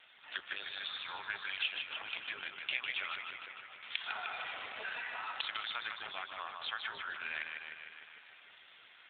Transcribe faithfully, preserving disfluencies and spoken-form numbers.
这边是小妹妹去重新do it. Can't we try? Uh, suppose Sunday Club dot com starts earlier today.